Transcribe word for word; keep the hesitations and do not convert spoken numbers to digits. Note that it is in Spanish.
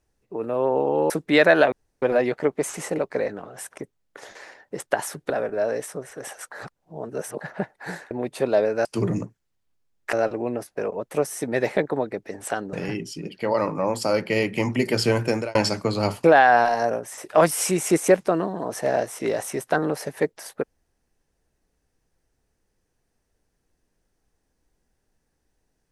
Uno supiera la verdad, yo creo que sí se lo cree, ¿no? Es que está súper, la verdad, esos, esas ondas son mucho, la verdad, Duro, ¿no? cada algunos, pero otros sí me dejan como que pensando. Sí, sí, es que bueno, uno no sabe qué, qué implicaciones tendrán esas cosas afuera. Claro, sí. Oye, sí, sí es cierto, ¿no? O sea, si así están los efectos, pues,